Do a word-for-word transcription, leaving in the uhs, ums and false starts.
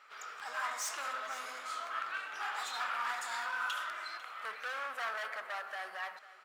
And how the skill plays. That's what I know how to have. The things I like about that gacha